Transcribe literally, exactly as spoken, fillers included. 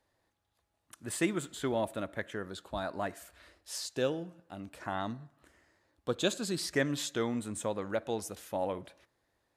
The sea was so often a picture of his quiet life, still and calm. But just as he skimmed stones and saw the ripples that followed,